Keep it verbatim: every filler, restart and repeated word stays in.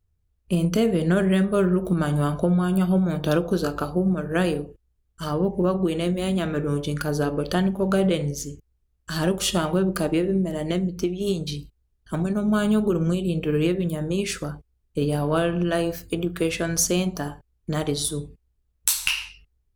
Entebe n'orurembo orurikumanywa nk'omwanya ahu omuntu arikuza akahuumurirayo ahabw'okuba gwine emyanya mirungi nka za Botanical Gardens aharikushangwa ebika by'ebimera n'emiti byingi hamwe n'omwanya ogurimu irindiro ry'ebinyamaishwa erya Wildlife Education Center nari Zoo.